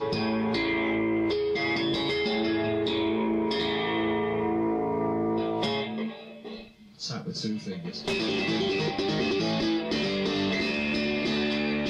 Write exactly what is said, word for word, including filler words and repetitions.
Tap with two fingers.